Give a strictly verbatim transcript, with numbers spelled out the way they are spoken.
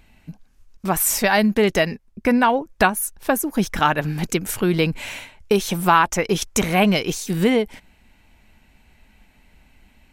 Was für ein Bild, denn genau das versuche ich gerade mit dem Frühling. Ich warte, ich dränge, ich will.